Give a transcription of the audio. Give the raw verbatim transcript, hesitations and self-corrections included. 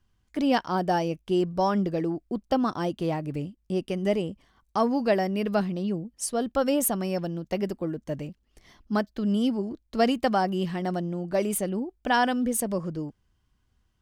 ಕ್ರಿಯ ಆದಾಯಕ್ಕೆ ಬಾಂಡ್‌ಗಳು ಉತ್ತಮ ಆಯ್ಕೆಯಾಗಿವೆ ಏಕೆಂದರೆ ಅವುಗಳ ನಿರ್ವಹಣೆಯು ಸ್ವಲ್ಪವೇ ಸಮಯವನ್ನು ತೆಗೆದುಕೊಳ್ಳುತ್ತದೆ ಮತ್ತು ನೀವು ತ್ವರಿತವಾಗಿ ಹಣವನ್ನು ಗಳಿಸಲು ಪ್ರಾರಂಭಿಸಬಹುದು.